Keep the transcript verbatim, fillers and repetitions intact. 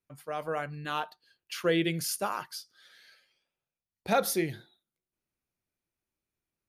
forever. I'm not trading stocks. Pepsi.